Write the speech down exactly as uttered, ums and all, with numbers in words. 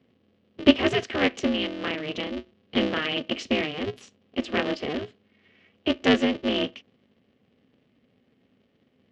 because it's correct to me in my region, in my experience, it's relative, it doesn't make